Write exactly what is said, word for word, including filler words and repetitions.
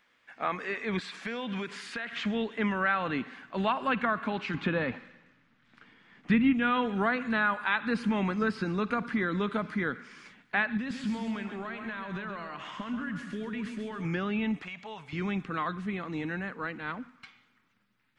Um, it, it was filled with sexual immorality, a lot like our culture today. Did you know right now, at this moment, listen, look up here, look up here. At this moment right now, there are one hundred forty-four million people viewing pornography on the internet right now.